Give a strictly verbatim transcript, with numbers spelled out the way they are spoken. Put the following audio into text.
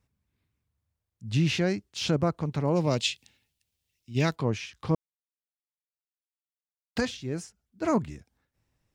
Dzisiaj trzeba kontrolować jakość. Też jest drogie.